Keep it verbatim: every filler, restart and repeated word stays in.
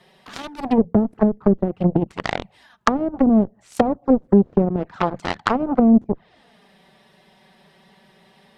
how maybe the best life coach I can be today. I am going to selflessly share my content. I am going to